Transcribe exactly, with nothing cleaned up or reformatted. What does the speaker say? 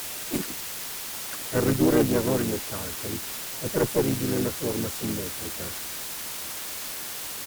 Per ridurre gli errori nel calcolo è preferibile la forma simmetrica.